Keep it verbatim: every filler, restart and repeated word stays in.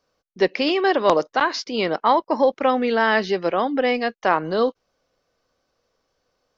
De Keamer wol de tastiene alkoholpromillaazje werombringe ta nul komma fiif.